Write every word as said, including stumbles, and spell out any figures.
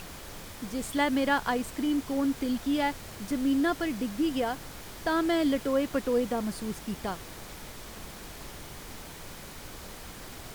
जिसलै मेरा ice cream cone ति'लकियै जमीना पर डिग्गी गेआ तां में लटोए पटोए दा मसूस कीता।